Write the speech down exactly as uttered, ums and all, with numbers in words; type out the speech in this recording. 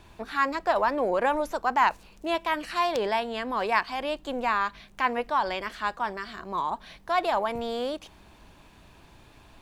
สำคัญถ้าเกิดว่าหนูเริ่มรู้สึกว่าแบบมีอาการไข้หรืออะไรเงี้ยหมออยากให้รีบกินยากันไว้ก่อนเลยนะคะก่อนมาหาหมอก็เดี๋ยววันนี้